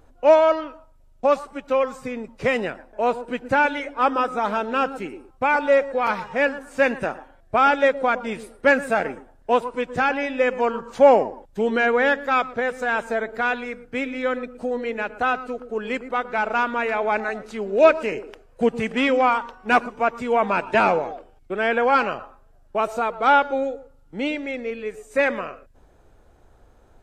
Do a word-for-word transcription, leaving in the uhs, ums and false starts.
All hospitals in Kenya, hospitali ama zahanati, pale kwa health center, pale kwa dispensary, hospitali level four, tumeweka pesa ya serikali bilioni kumi na tatu kulipa gharama ya wananchi wote kutibiwa na kupatiwa madawa. Tunaelewana? Kwa sababu mimi nilisema